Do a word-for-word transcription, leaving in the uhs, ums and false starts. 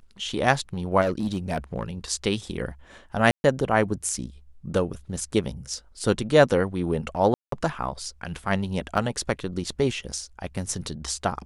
She asked me while eating that morning to stay here, and I said that I would see, though with misgivings. So together we went all about the house, and finding it unexpectedly spacious, I consented to stop.